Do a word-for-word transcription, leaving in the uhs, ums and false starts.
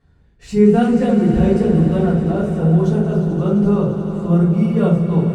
शेजारच्या मिठाईच्या दुकानातला समोशाचा सुगंध स्वर्गीय असतो.